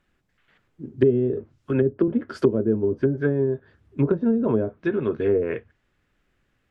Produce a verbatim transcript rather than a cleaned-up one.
で、ネットフリックスとかでも全然昔の映画もやってるので